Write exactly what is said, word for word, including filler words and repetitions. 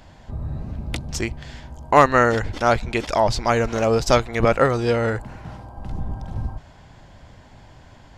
See? Armor. Now I can get the awesome item that I was talking about earlier.